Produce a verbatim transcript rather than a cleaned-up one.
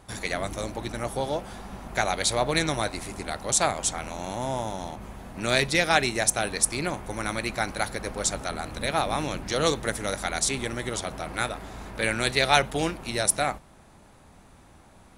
es que ya ha avanzado un poquito en el juego, cada vez se va poniendo más difícil la cosa. O sea, no... No es llegar y ya está el destino, como en American Truck, que te puedes saltar la entrega. Vamos, yo lo prefiero dejar así, yo no me quiero saltar nada. Pero no es llegar, pum, y ya está.